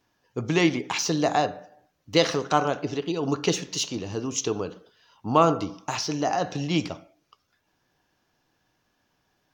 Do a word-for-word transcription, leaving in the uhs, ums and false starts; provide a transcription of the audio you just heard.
بلايلي احسن لاعب داخل القاره الافريقيه وما كاش في التشكيله، هذو شتو مالك. ماندي احسن لاعب في الليغا.